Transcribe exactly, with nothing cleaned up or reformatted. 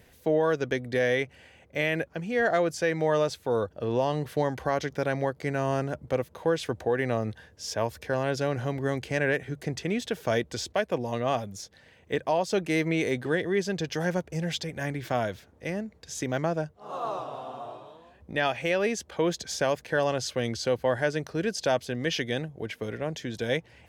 for the big day. And I'm here, I would say, more or less for a long-form project that I'm working on, but of course reporting on South Carolina's own homegrown candidate who continues to fight despite the long odds. It also gave me a great reason to drive up Interstate ninety-five and to see my mother. Aww. Now, Haley's post-South Carolina swing so far has included stops in Michigan, which voted on Tuesday,